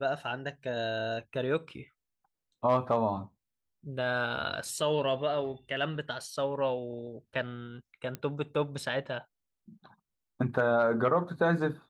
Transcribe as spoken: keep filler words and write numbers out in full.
بقى في عندك آه، كاريوكي. اه طبعا. ده الثورة بقى والكلام بتاع الثورة، وكان كان توب التوب ساعتها. انت جربت تعزف